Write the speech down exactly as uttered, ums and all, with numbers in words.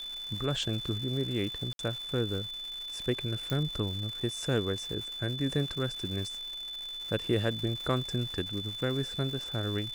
Blushing to humiliate himself further, spake in a firm tone of his services and disinterestedness, that he had been contented with a very slender salary,